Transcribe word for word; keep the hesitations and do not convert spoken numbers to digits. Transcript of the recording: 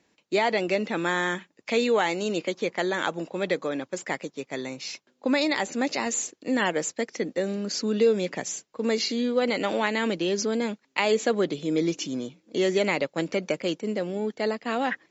ya danganta ma kai wani ne kake kallon abun kuma daga wani fuska kake kallon shi. Kuma in as much as ina respecting din su lawmakers, kuma shi wannan dan uwa namu da ya zo nan ai saboda humility ne, yana da kwantar da kai tunda mu talakawa